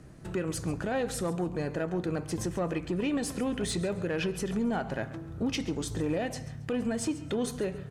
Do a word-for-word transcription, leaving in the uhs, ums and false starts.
В Пермском крае в свободное от работы на птицефабрике время строят у себя в гараже терминатора. Учат его стрелять, произносить тосты,